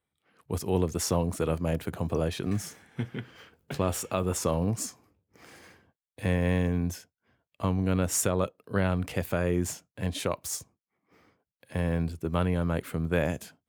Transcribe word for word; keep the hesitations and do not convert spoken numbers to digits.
with all of the songs that I've made for compilations, plus other songs. And I'm going to sell it around cafes and shops. And the money I make from that,